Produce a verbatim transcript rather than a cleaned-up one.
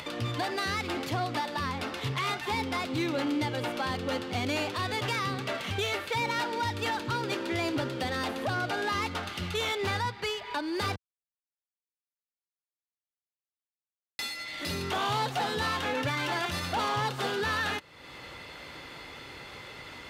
The night you told that lie and said that you would never spark with any other gal. You said I was your only flame, but then I saw the light. You'd never be a match. False alarm, rang a false alarm.